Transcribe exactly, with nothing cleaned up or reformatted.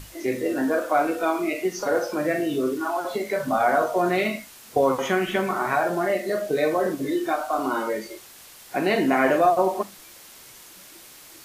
જે તે નગરપાલિકાઓની એટલી સરસ મજાની યોજનાઓ છે કે બાળકોને પોષણક્ષમ આહાર મળે એટલે ફ્લેવર્ડ મિલ્ક આપવામાં આવે છે અને લાડવાઓ પણ